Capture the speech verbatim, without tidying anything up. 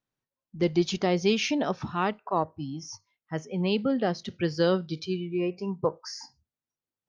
The digitization of hard copies has enabled us to preserve deteriorating books.